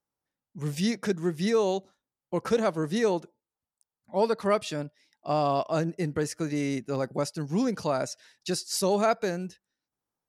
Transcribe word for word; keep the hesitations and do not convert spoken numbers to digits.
review could reveal or could have revealed all the corruption uh, in, in basically the, the like Western ruling class. Just so happened